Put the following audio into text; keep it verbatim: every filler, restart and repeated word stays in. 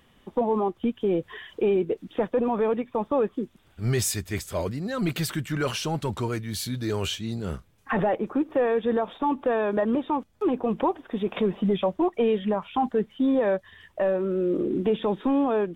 chanson romantique et, et certainement Véronique Sanson aussi. Mais c'est extraordinaire. Mais qu'est-ce que tu leur chantes en Corée du Sud et en Chine ? Ah bah écoute, euh, je leur chante euh, bah, mes chansons, mes compos, parce que j'écris aussi des chansons, et je leur chante aussi euh, euh, des chansons euh,